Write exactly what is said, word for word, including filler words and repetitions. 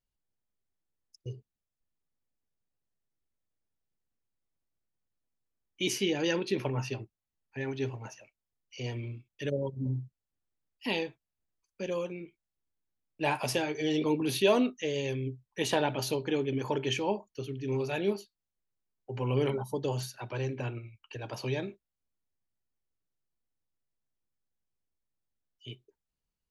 Sí. Y sí, había mucha información, había mucha información. Em, pero, eh, pero la, o sea, en conclusión, em, ella la pasó creo que mejor que yo estos últimos dos años, o por lo menos las fotos aparentan que la pasó bien. Sí.